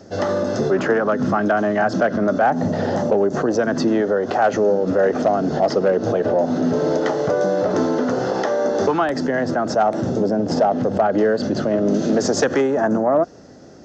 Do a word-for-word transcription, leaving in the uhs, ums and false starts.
We treat it like a fine dining aspect in the back, but we present it to you very casual, very fun, also very playful. Well, my experience down south was in the South for five years between Mississippi and New Orleans.